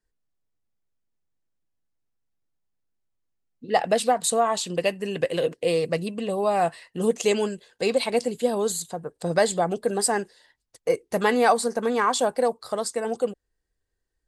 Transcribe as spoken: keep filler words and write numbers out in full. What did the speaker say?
لا بشبع بسرعه عشان بجد اللي ب... اللي- آه، بجيب اللي هو الهوت ليمون، بجيب الحاجات اللي فيها رز فب... فبشبع ممكن مثلا تمانية اوصل تمانية عشرة كده وخلاص كده ممكن.